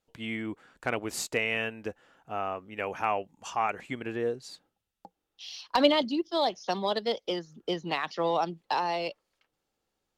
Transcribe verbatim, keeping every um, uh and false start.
you kind of withstand, um, you know, how hot or humid it is? I mean, I do feel like somewhat of it is, is natural. I'm, I,